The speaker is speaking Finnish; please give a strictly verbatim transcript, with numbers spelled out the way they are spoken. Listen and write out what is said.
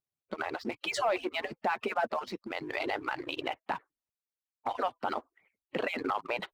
mennä sinne kisoihin. Ja nyt tämä kevät on sitten mennyt enemmän niin, että on ottanut rennommin